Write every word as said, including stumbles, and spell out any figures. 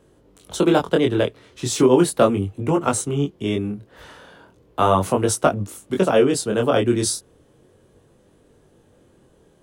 So bila aku tanya dia, like, she should always tell me, don't ask me in uh from the start, because I always, whenever I do this